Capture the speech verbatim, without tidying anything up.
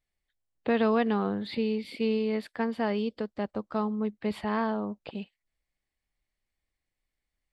Pero bueno, sí, sí es cansadito, te ha tocado muy pesado, ¿o qué?